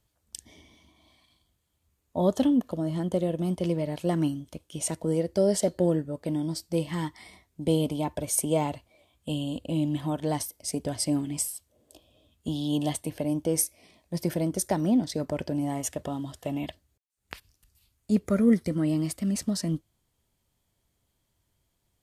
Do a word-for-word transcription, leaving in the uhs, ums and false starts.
Otro, como dije anteriormente, liberar la mente, que sacudir todo ese polvo que no nos deja ver y apreciar eh, eh, mejor las situaciones y las diferentes, los diferentes caminos y oportunidades que podamos tener. Y por último, y en este mismo sentido,